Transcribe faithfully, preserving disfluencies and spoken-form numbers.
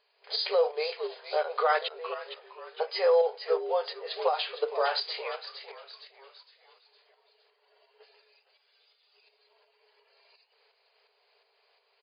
slowly and gradually until the wood is flush with the brass here.